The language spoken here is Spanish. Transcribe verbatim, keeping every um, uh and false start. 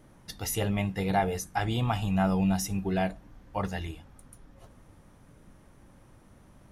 especialmente graves, había imaginado una singular ordalía.